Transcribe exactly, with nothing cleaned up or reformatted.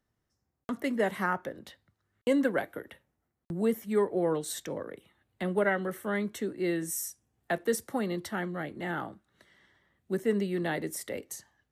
something that happened in the record with your oral story. And what I'm referring to is, at this point in time right now, within the United States,